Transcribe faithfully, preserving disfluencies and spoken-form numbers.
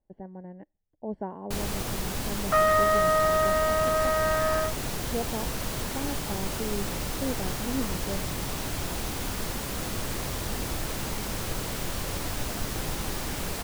semmoinen osa-alue, joka saattaa siitä, siitä että mihin mä tehdään.